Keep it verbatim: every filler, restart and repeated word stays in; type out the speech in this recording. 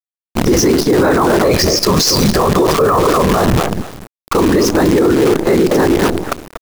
Des équivalents existent aussi dans d'autres langues romanes, comme l'espagnol et l'italien.